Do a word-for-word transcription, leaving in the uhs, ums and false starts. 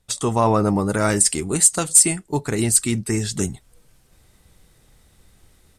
гостювала на монреальській виставці «Український тиждень».